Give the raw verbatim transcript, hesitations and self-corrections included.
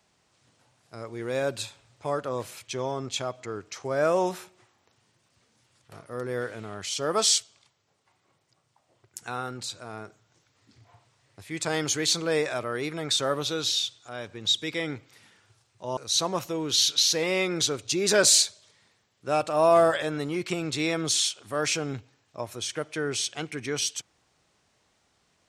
Uh, we read part of John chapter twelve uh, earlier in our service. And uh, a few times recently at our evening services, I've been speaking on some of those sayings of Jesus that are in the New King James Version of the Scriptures introduced